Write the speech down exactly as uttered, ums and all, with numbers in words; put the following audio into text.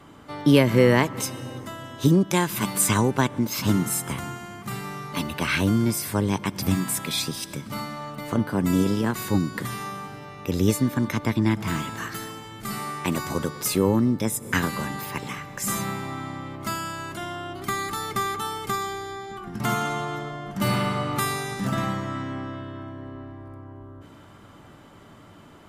Ihr hört Hinter verzauberten Fenstern. Eine geheimnisvolle Adventsgeschichte von Cornelia Funke. Gelesen von Katharina Thalbach. Eine Produktion des Argon Verlags.